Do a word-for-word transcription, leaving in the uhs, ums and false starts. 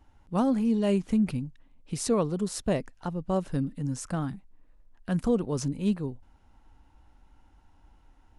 While he lay thinking, he saw a little speck up above him in the sky, and thought it was an eagle.